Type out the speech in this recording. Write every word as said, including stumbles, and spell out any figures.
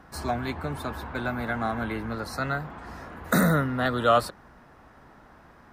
अस्सलाम वालेकुम। सबसे पहला मेरा नाम अलीजमल हसन है। मैं गुजरात